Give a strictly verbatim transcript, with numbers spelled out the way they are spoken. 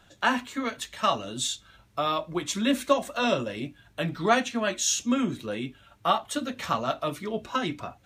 accurate colours uh, which lift off early and graduate smoothly up to the colour of your paper.